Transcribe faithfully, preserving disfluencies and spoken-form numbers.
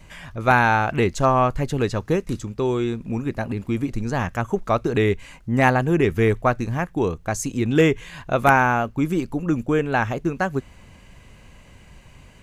Và để cho thay cho lời chào kết thì chúng tôi muốn gửi tặng đến quý vị thính giả ca khúc có tựa đề Nhà là nơi để về qua tiếng hát của ca sĩ Yến Lê. Và quý vị cũng đừng quên là hãy tương tác với